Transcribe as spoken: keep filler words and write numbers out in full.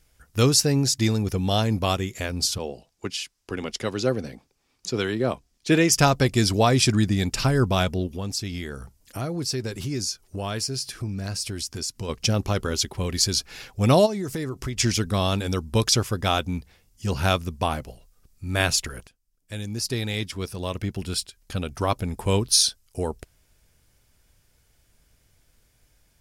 Those things dealing with the mind, body, and soul, which pretty much covers everything. So there you go. Today's topic is why you should read the entire Bible once a year. I would say that he is wisest who masters this book. John Piper has a quote. He says, when all your favorite preachers are gone and their books are forgotten, you'll have the Bible. Master it. And in this day and age with a lot of people just kind of dropping quotes or